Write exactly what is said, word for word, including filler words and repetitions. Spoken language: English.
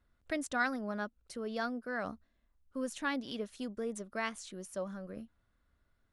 Prince Darling went up to a young girl who was trying to eat a few blades of grass. She was so hungry.